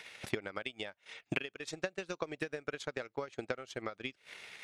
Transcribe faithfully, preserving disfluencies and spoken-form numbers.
A Mariña, representantes do Comité de Empresa de Alcoa xuntáronse en Madrid